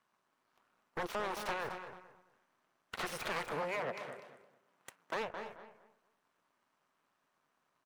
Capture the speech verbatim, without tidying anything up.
What's all this time? Because it's got to go here. Right?